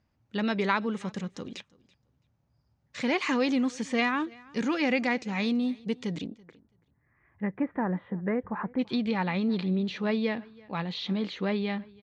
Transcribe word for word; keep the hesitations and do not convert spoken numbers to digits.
لما بيلعبوا لفترات طويلة. خلال حوالي نص ساعة الرؤية رجعت لعيني بالتدريج. ركزت على الشباك وحطيت إيدي على عيني اليمين شوية وعلى الشمال شوية